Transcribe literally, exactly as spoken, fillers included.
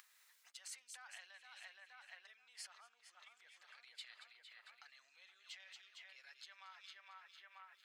જસિન્ટા Allan Allan એલએમની સહાનુભૂતિ વ્યક્ત કરી છે અને ઉમેર્યું છે કે રાજ્યમાં રાજ્યમાં રાજ્યમાં